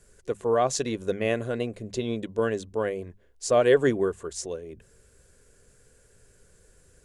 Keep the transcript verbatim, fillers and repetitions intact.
The ferocity of the manhunting continuing to burn his brain, sought everywhere for Slade.